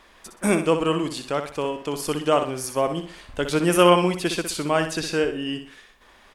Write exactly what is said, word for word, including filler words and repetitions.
dobro ludzi, tak? To, tą solidarność z wami. Także nie załamujcie się, trzymajcie się i